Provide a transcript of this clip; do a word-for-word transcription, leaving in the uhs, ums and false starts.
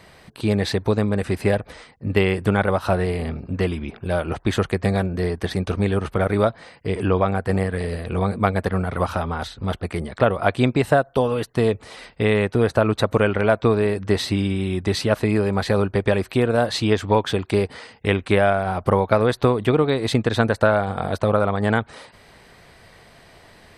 quienes se pueden beneficiar de, de una rebaja de, del I B I. La, los pisos que tengan de trescientos mil euros por arriba eh, lo van a tener eh, lo van, van a tener una rebaja más, más pequeña. Claro, aquí empieza todo este eh, toda esta lucha por el relato de, de si de si ha cedido demasiado el P P a la izquierda, si es Vox el que el que ha provocado esto. Yo creo que es interesante hasta, hasta hora de la mañana